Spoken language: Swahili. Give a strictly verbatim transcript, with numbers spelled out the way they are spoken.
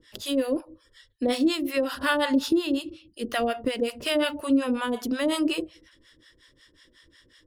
kiu, na hivyo hali hii itawapelekea kunywa maji mengi